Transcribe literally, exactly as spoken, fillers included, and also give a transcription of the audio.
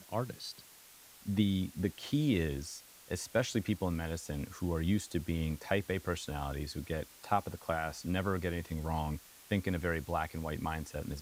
artist. The the key is, especially people in medicine who are used to being type A personalities, who get top of the class, never get anything wrong, think in a very black and white mindset, and this